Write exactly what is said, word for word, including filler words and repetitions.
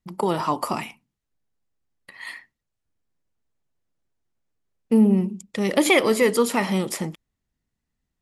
过得好快。嗯，对，而且我觉得做出来很有成